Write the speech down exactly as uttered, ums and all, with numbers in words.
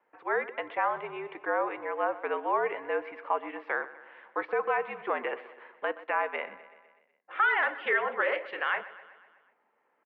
His word and challenging you to grow in your love for the Lord and those He's called you to serve. We're so glad you've joined us. Let's dive in. Hi, I'm Carolyn Rich, and I'm...